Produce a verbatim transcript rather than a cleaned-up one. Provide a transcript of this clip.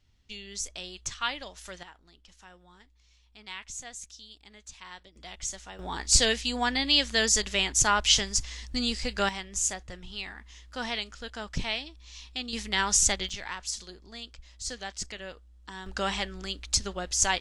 choose a title for that link if I want, an access key, and a tab index if I want. So if you want any of those advanced options, then you could go ahead and set them here. Go ahead and click OK, and you've now set your absolute link, so that's going to um, go ahead and link to the website